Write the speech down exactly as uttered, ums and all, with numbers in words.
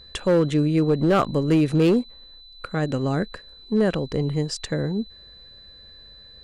"Told you you would not believe me," cried the Lark, nettled in his turn.